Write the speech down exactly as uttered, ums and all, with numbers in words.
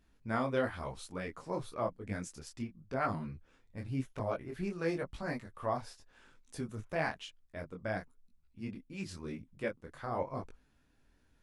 Now their house lay close up against a steep down, and he thought if he laid a plank across to the thatch at the back, he'd easily get the cow up.